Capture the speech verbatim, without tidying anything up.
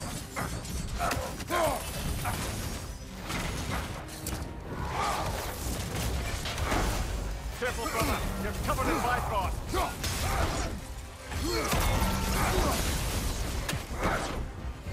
Careful, brother. You're covered in Bifrost.